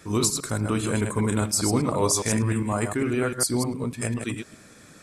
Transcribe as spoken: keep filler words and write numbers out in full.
Fürst kann durch eine Kombination aus Henry-Michael-Reaktion und Henry